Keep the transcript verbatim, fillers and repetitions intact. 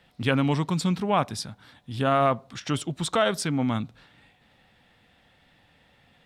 Я не можу концентруватися. Я щось упускаю в цей момент.